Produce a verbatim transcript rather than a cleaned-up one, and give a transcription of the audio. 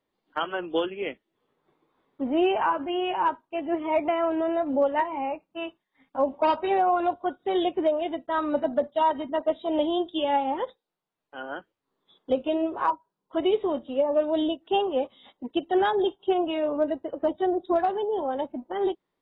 हाँ मैम बोलिए। जी अभी आपके जो हेड है उन्होंने बोला है कि कॉपी में वो लोग खुद से लिख देंगे जितना मतलब बच्चा जितना क्वेश्चन नहीं किया है। हाँ। लेकिन आप खुद ही सोचिए अगर वो लिखेंगे कितना लिखेंगे, मतलब क्वेश्चन तो छोड़ा भी नहीं हुआ ना, कितना लिख